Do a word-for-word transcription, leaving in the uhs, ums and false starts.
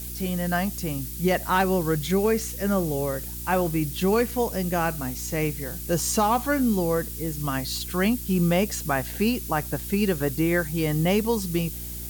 eighteen and nineteen. Yet I will rejoice in the Lord. I will be joyful in God my Savior. The sovereign Lord is my strength. He makes my feet like the feet of a deer. He enables me